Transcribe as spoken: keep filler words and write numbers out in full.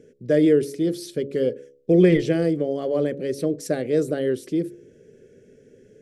d'Ayerscliffe. Ça fait que pour les gens, ils vont avoir l'impression que ça reste dans Ayerscliffe.